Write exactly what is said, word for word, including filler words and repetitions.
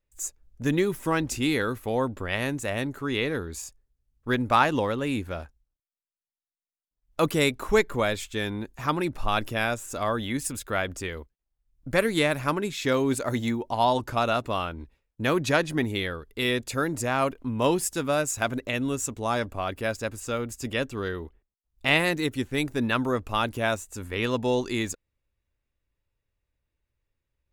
It's the new frontier for brands and creators. Written by Laura Leiva. Okay, quick question. How many podcasts are you subscribed to? Better yet, how many shows are you all caught up on? No judgment here. It turns out most of us have an endless supply of podcast episodes to get through. And if you think the number of podcasts available is